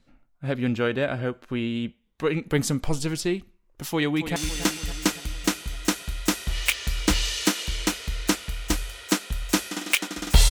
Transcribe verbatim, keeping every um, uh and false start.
I hope you enjoyed it. I hope we bring bring some positivity before your weekend. Before your weekend.